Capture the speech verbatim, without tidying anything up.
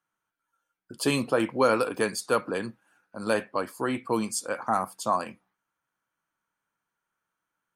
The team played well against Dublin and led by three points at half-time.